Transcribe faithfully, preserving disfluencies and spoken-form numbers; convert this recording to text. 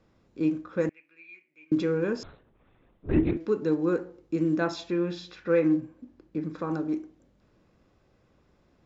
incredibly dangerous when you put the word industrial strength in front of it?